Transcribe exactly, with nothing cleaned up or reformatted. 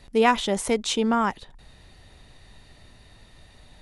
The usher said she might.